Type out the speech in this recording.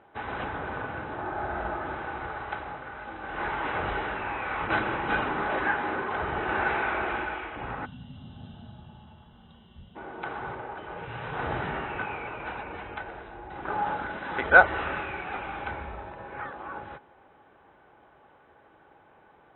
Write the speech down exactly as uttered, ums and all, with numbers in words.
Picked up.